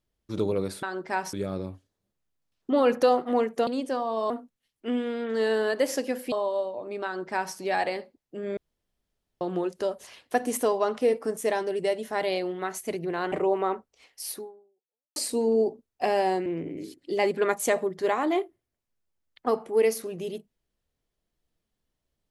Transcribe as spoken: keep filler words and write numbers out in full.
Tutto quello che hai Manca. studiato. Molto, molto. Ho finito, mm, eh, adesso che ho finito mi manca studiare. Mm, molto. Infatti stavo anche considerando l'idea di fare un master di un anno a Roma su, su, ehm, la diplomazia culturale oppure sul diritto